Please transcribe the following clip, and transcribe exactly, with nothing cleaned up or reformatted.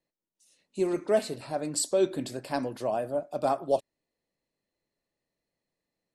He regretted having spoken to the camel driver about what